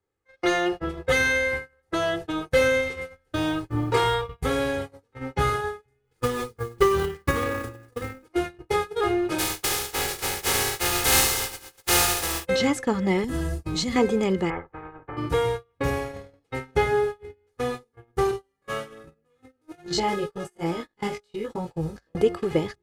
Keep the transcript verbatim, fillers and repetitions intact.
Jazz Corner, Géraldine Elbaz. Jam et concerts, actus, rencontres, découvertes.